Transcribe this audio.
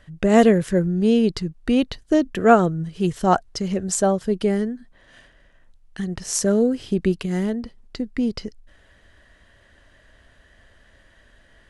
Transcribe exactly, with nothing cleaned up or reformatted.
Better for me to beat the drum, he thought to himself again, and so he began to beat it.